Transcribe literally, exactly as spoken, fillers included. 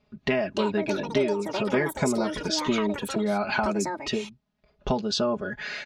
dead. What are they going to do? So they're coming up with a scheme to figure out how to, to pull this over.